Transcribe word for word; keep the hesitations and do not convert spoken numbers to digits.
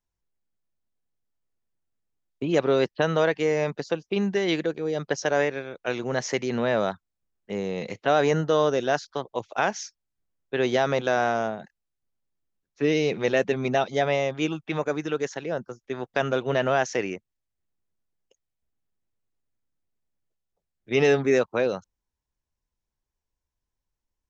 Y aprovechando ahora que empezó el fin de, yo creo que voy a empezar a ver alguna serie nueva. Eh, estaba viendo The Last of of Us, pero ya me la, sí, me la he terminado, ya me vi el último capítulo que salió, entonces estoy buscando alguna nueva serie. Viene de un videojuego.